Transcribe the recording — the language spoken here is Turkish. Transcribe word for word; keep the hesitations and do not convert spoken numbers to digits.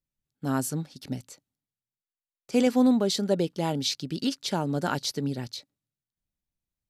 Nazım Hikmet. Telefonun başında beklermiş gibi ilk çalmada açtı Miraç.